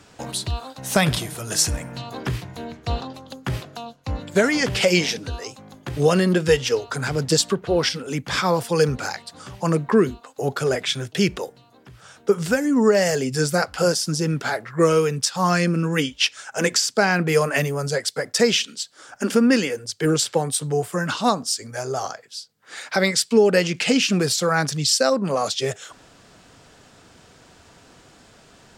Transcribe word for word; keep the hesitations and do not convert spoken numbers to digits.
Thank you for listening. Very occasionally, one individual can have a disproportionately powerful impact on a group or collection of people. But very rarely does that person's impact grow in time and reach and expand beyond anyone's expectations, and for millions be responsible for enhancing their lives. Having explored education with Sir Anthony Seldon last year,